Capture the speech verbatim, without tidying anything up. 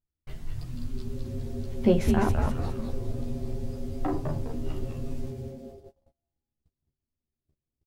Face, Face up. up.